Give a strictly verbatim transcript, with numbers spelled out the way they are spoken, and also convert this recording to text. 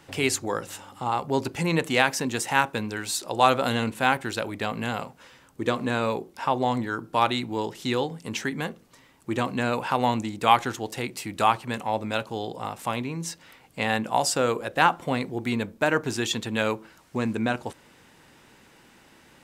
case worth? Uh, well, depending if the accident just happened, there's a lot of unknown factors that we don't know. We don't know how long your body will heal in treatment. We don't know how long the doctors will take to document all the medical uh, findings. And also, at that point, we'll be in a better position to know when the medical